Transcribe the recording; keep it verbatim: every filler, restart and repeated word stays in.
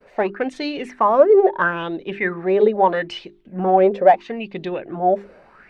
frequency is fine. Um, if you really wanted more interaction, you could do it more